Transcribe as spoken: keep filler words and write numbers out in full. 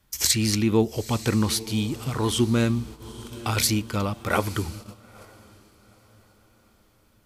střízlivou opatrností a rozumem a říkala pravdu.